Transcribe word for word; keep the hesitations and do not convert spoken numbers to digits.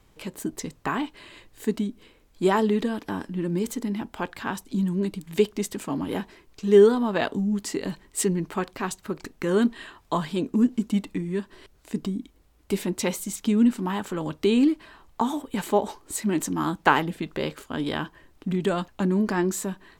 kan have tid til dig, fordi jeg lytter, der lytter med til den her podcast i nogle af de vigtigste for mig. Jeg glæder mig hver uge til at sende min podcast på gaden og hænge ud i dit øre, fordi det er fantastisk givende for mig at få lov at dele, og jeg får simpelthen så meget dejlig feedback fra jer lyttere. Og nogle gange så